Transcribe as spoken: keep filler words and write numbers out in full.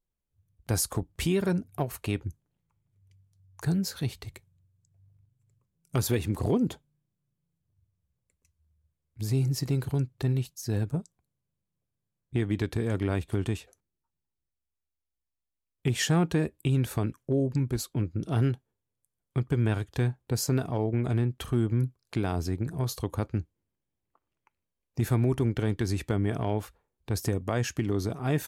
Das Kopieren aufgeben. Ganz richtig. Aus welchem Grund? Sehen Sie den Grund denn nicht selber? Erwiderte er gleichgültig. Ich schaute ihn von oben bis unten an und bemerkte, dass seine Augen einen trüben, glasigen Ausdruck hatten. Die Vermutung drängte sich bei mir auf, dass der beispiellose Eifer,